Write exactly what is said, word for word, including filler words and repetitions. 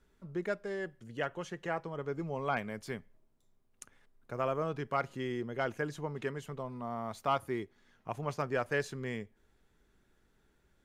Μπήκατε διακόσια και άτομα, ρε παιδί μου, online, έτσι. Καταλαβαίνω ότι υπάρχει μεγάλη θέληση. Είπαμε και εμείς με τον uh, Στάθη, αφού ήμασταν διαθέσιμοι,